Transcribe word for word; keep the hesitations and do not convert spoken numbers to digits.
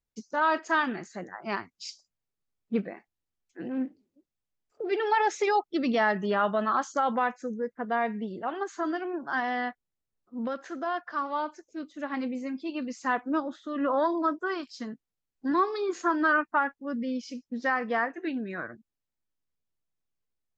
etkisi artar mesela yani işte gibi. Hmm, Bir numarası yok gibi geldi ya bana. Asla abartıldığı kadar değil. Ama sanırım e, Batı'da kahvaltı kültürü hani bizimki gibi serpme usulü olmadığı için buna mı insanlara farklı, değişik, güzel geldi bilmiyorum.